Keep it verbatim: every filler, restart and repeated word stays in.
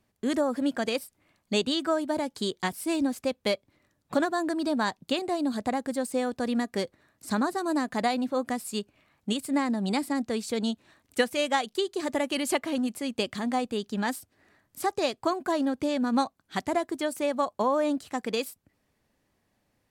有働文子です。レディーゴー茨城明日へのステップ。この番組では現代の働く女性を取り巻くさまざまな課題にフォーカスし、リスナーの皆さんと一緒に女性が生き生き働ける社会について考えていきます。さて今回のテーマも働く女性を応援企画です。